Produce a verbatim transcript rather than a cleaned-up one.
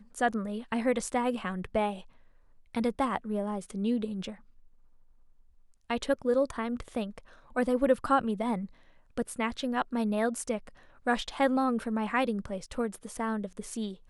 Suddenly, I heard a staghound bay, and at that realized a new danger. I took little time to think, or they would have caught me then, but snatching up my nailed stick, rushed headlong from my hiding place towards the sound of the sea.